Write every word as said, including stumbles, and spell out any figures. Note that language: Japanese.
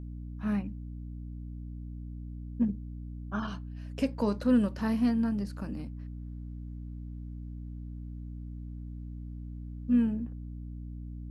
はい。うん。ああ、結構取るの大変なんですかね。うん。